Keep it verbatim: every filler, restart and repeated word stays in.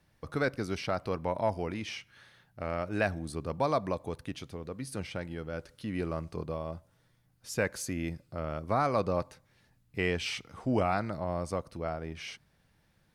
A következő sátorba, ahol is uh, lehúzod a balablakot, kicsatolod a biztonsági jövet, kivillantod a szexi uh, válladat, és Juan, az aktuális